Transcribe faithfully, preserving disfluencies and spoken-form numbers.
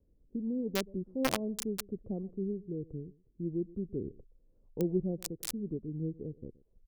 He knew that before answers could come to his letters, he would be dead, or would have succeeded in his efforts.